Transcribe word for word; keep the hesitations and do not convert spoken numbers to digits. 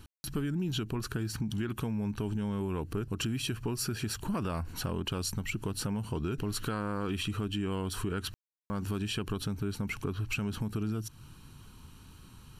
Jest pewien mit, że Polska jest wielką montownią Europy. Oczywiście w Polsce się składa cały czas na przykład samochody. Polska, jeśli chodzi o swój eksport, na dwadzieścia procent to jest na przykład przemysł motoryzacyjny.